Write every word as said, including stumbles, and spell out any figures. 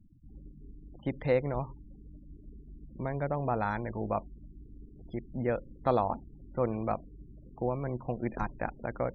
คลิปเทคเนาะมันก็ต้องบาลานซ์นะกูแบบคลิปเยอะตลอดจนแบบกูว่ามันคงอึดอัดอะแล้วก็